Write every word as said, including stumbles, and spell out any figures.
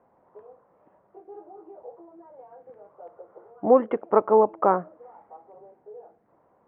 мультик про колобка